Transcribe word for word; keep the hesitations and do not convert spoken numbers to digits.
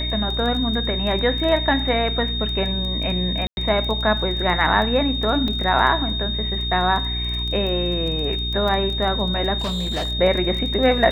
no todo el mundo tenía. Yo sí alcancé, pues porque en, en, en esa época pues ganaba bien y todo en mi trabajo, entonces estaba eh, toda ahí, toda gomela con mi BlackBerry. Yo sí tuve BlackBerry.